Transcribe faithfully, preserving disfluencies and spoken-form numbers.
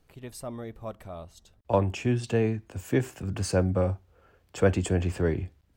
Executive Summary Podcast on Tuesday, the fifth of December, twenty twenty-three.